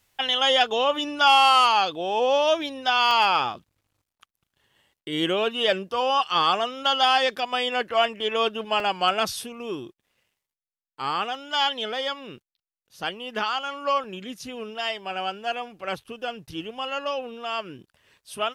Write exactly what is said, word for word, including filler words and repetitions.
నిలయ గోవింద గోవింద. ఈరోజు ఎంతో ఆనందదాయకమైనటువంటి రోజు. మన మనస్సులు ఆనంద నిలయం సన్నిధానంలో నిలిచి ఉన్నాయి. మనమందరం ప్రస్తుతం తిరుమలలో ఉన్నాం. స్వ